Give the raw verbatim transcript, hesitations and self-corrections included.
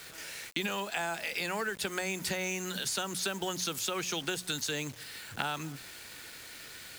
You know, uh, in order to maintain some semblance of social distancing, um,